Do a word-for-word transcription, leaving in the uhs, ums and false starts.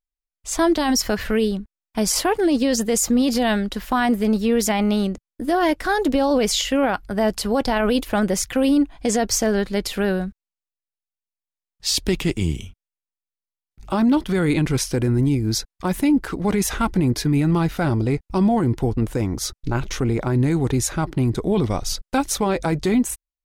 sometimes for free. I certainly use this medium to find the news I need, though I can't be always sure that what I read from the screen is absolutely true. Spikke E. I'm not very interested in the news. I think what is happening to me and my family are more important things. Naturally, I know what is happening to all of us. That's why I don't